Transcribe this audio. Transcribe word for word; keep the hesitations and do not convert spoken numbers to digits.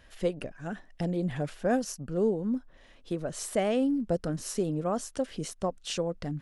figure, and in her first bloom, he was saying, but on seeing Rostov, he stopped short and